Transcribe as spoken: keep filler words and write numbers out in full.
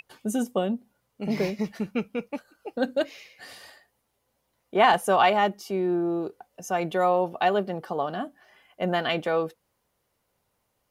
This is fun. Okay. Yeah, so I had to, so I drove, I lived in Kelowna, and then I drove